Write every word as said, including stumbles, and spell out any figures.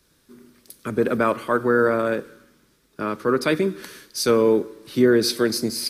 a bit about hardware uh, uh, prototyping. So here is, for instance,